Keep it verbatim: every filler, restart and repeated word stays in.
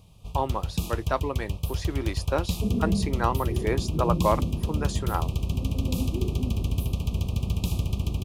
homes veritablement possibilistes en signar el manifest de l'acord fundacional.